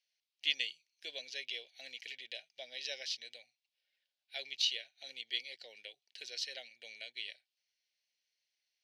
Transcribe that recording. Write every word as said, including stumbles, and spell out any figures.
दिनै गोबां जायगायाव आंनि क्रेडिटआ बाङाय जागासिनो दं। आं मिथिया आंनि बेंक एकाउन्टआव थोजासे रां दं ना गैया।